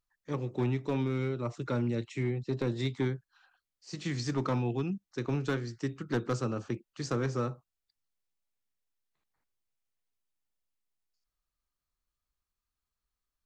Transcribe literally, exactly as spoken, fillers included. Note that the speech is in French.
est reconnu comme euh, l'Afrique en miniature. C'est-à-dire que si tu visites le Cameroun, c'est comme si tu as visité toutes les places en Afrique. Tu savais ça?